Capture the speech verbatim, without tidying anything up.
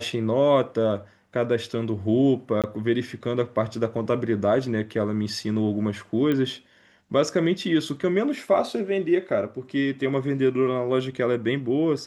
em nota, cadastrando roupa, verificando a parte da contabilidade, né? Que ela me ensina algumas coisas. Basicamente isso. O que eu menos faço é vender, cara, porque tem uma vendedora na loja que ela é bem boa,